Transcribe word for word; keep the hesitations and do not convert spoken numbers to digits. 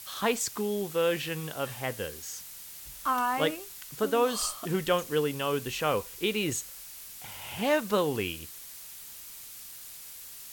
high school version of Heathers. I... Like, for those who don't really know the show, it is heavily